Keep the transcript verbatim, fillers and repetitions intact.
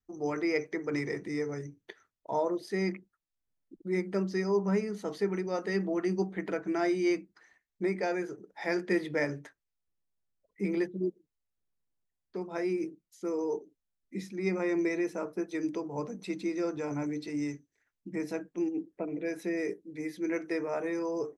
Body active बनी रहती है भाई। और उससे एकदम से ओ भाई सबसे बड़ी बात है बॉडी को फिट रखना ही एक नहीं कहते हेल्थ इज वेल्थ इंग्लिश में। तो भाई सो इसलिए भाई मेरे हिसाब से जिम तो बहुत अच्छी चीज है और जाना भी चाहिए। बेशक तुम पंद्रह से बीस मिनट दे पा रहे हो